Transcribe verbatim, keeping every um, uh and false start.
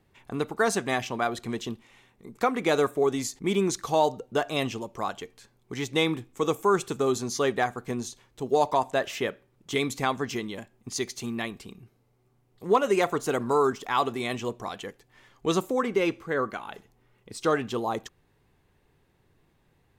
and the Progressive National Baptist Convention come together for these meetings called the Angela Project, which is named for the first of those enslaved Africans to walk off that ship, Jamestown, Virginia, in sixteen nineteen. One of the efforts that emerged out of the Angela Project was a forty-day prayer guide. It started July twelfth.